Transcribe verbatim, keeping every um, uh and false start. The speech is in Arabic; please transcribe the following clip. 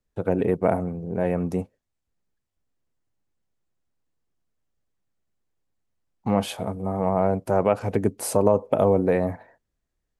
شغال ايه بقى الايام دي؟ ما شاء الله، ما انت بقى خريج اتصالات بقى ولا ايه؟